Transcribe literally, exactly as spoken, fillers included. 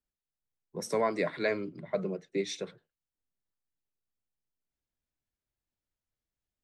بس طبعا دي احلام لحد ما تبتدي تشتغل.